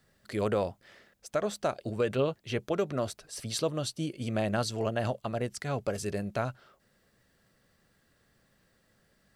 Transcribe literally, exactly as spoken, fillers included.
Kyodo. Starosta uvedl, že podobnost s výslovností jména zvoleného amerického prezidenta